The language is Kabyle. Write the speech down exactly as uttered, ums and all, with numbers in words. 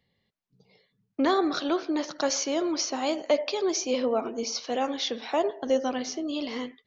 Neɣ Mexluf n At Qasi Usɛid akka i s-yehwa d isefra icebḥen d iḍrisen yelhan.